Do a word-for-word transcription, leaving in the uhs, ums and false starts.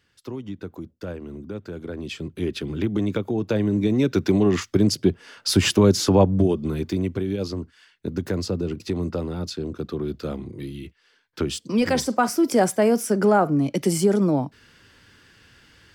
строгий такой тайминг, да, ты ограничен этим. Либо никакого тайминга нет, и ты можешь, в принципе, существовать свободно, и ты не привязан до конца даже к тем интонациям, которые там. И, то есть, Мне кажется, по сути, остается главное – это зерно.